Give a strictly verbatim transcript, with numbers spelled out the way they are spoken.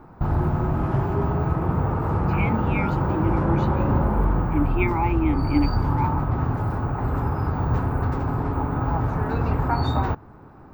Ten years at the university, and here I am in a crowd.